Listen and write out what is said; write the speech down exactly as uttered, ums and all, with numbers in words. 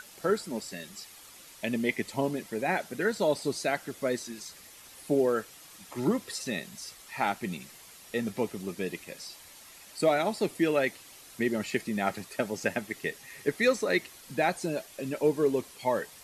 personal sins and to make atonement for that. But there's also sacrifices for group sins happening in the book of Leviticus. So I also feel like, maybe I'm shifting now to devil's advocate, it feels like that's a, an overlooked part